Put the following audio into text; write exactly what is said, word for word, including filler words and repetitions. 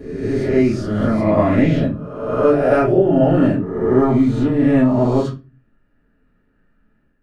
face transformation. Uh, that whole moment where we zoom in on those